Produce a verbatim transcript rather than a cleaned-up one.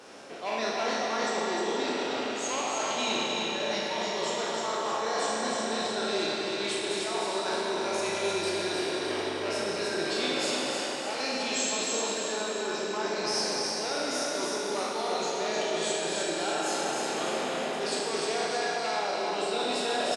Aumentar ainda mais o volume. Só aqui, é, em forma do supermercado, acréscimo nesse mês também, em especial, falando aqui do cacete das despesas restritivas. Além disso, nós estamos liberando hoje mais exames, os ambulatórios médicos de especialidades. Esse projeto é para os exames